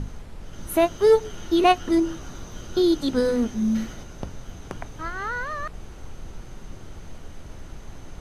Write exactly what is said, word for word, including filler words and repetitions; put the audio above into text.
セブンイレブン、いい気分。